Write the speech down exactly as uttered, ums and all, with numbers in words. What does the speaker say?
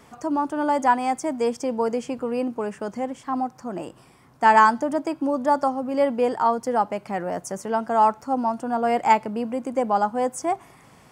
অর্থ মন্ত্রণালয় জানিয়েছে দেশটির বৈদেশিক ঋণ পরিশোধের সামর্থ্য নেই। তারা আন্তর্জাতিক মুদ্রা তহবিলের বেল আউটের অপেক্ষায় রয়েছে। শ্রীলঙ্কার অর্থ মন্ত্রণালয়ের এক বিবৃতিতে বলা হয়েছে,